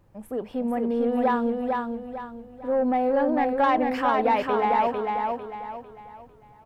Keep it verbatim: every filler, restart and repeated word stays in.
หนังสือพิมพ์วันนี้ยังยังรู้ไหมเรื่องนั้นกลายเป็นข่าวใหญ่ไปแล้ว